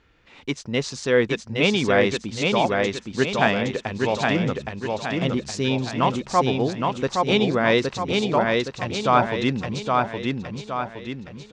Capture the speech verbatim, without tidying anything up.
It's necessary that many ways be stopped, retained, and retained, and retained, and it seems not probable that any ways can be stopped and stifled in them, stifled in them, stifled in them.